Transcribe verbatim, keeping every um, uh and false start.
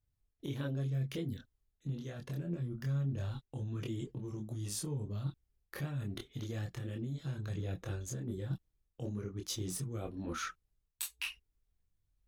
Ihanga rya Kenya niryatana na Uganda omuri burugwizooba kandi ryatana n'ihanga rya Tanzania omuri bukiizi bwa bumosho.